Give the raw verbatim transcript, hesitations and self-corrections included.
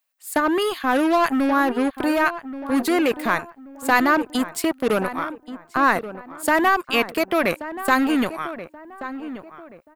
ᱥᱟᱢᱤ ᱦᱟᱲᱩᱣᱟᱜ ᱱᱚᱣᱟ ᱨᱩᱯ ᱨᱮᱭᱟᱜ ᱯᱩᱡᱟᱹ ᱞᱮᱠᱷᱟᱱ ᱥᱟᱱᱟᱢ ᱤᱪᱪᱷᱟᱹ ᱯᱩᱨᱩᱱᱚᱜᱼᱟ ᱟᱨ ᱥᱟᱱᱟᱢ ᱮᱴᱠᱮᱴᱚᱬᱮ ᱥᱟᱺᱜᱤᱧᱚᱜᱼᱟ ᱾